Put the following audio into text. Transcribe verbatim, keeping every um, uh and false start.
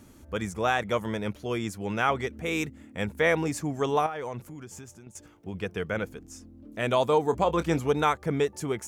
But he's glad government employees will now get paid and families who rely on food assistance will get their benefits. And although Republicans would not commit to extend